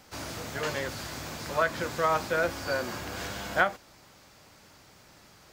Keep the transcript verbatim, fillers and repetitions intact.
doing a selection process, and after